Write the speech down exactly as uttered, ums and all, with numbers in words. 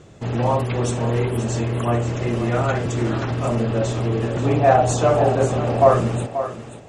Law enforcement agency like the K B I to come investigate it. We have several different departments.